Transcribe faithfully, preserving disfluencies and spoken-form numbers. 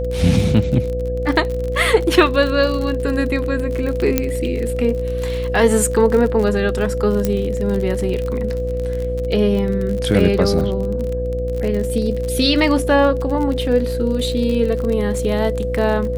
Ya ha pasado un montón de tiempo desde que lo pedí. Sí, es que a veces como que me pongo a hacer otras cosas y se me olvida seguir comiendo. Eh, Suele pero, pasar. Pero sí, sí me gusta como mucho el sushi, la comida asiática.